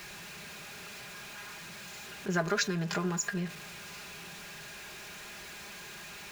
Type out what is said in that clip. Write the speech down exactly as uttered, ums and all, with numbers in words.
заброшенное метро в Москве.